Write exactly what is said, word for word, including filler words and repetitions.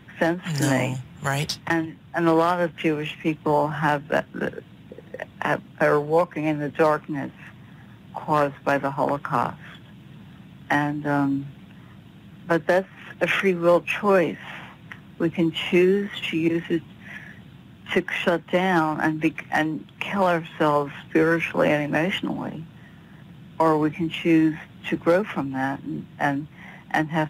sense to no, me. Right. And and a lot of Jewish people have, have are walking in the darkness caused by the Holocaust. And um, but that's a free will choice. We can choose to use it to shut down and be, and kill ourselves spiritually and emotionally, or we can choose to grow from that and and, and have